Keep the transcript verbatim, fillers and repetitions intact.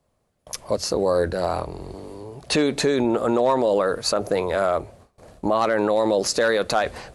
what's the word, um, too, too normal or something, uh, modern normal stereotype.